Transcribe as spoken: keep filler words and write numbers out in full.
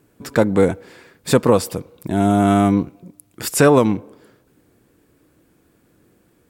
Как бы все просто. В целом